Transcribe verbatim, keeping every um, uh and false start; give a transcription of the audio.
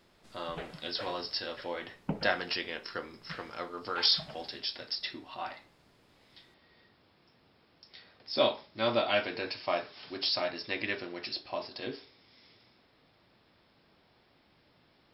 um, as well as to avoid damaging it from, from a reverse voltage that's too high. So, now that I've identified which side is negative and which is positive,